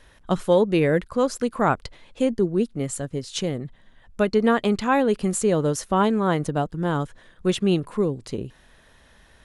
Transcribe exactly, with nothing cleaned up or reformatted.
A full beard, closely cropped, hid the weakness of his chin, but did not entirely conceal those fine lines about the mouth which mean cruelty.